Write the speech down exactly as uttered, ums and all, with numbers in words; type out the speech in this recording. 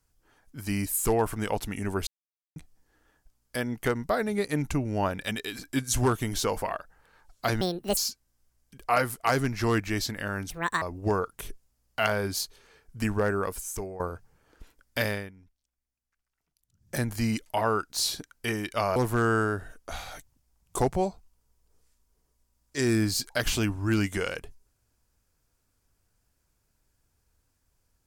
the Thor from the Ultimate Universe and combining it into one, and it's, it's working so far. I mean, this I've I've enjoyed Jason Aaron's uh, work as the writer of Thor, and and the art. Uh, Oliver uh, Coipel is actually really good.